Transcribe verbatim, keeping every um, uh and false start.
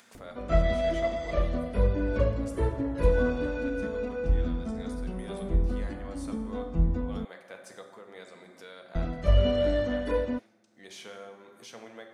Felfedezés, és akkor tetszik, akkor kielemezni azt, hogy mi az, amit hiányolsz abból, ha valami megtetszik, akkor mi az, amit át. És, és amúgy meg